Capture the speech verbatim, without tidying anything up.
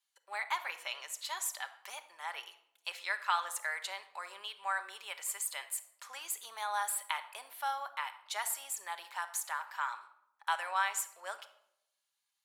where everything is just a bit nutty. If your call is urgent or you need more immediate assistance, please email us at info at jessies nutty cups dot com. Otherwise, we'll...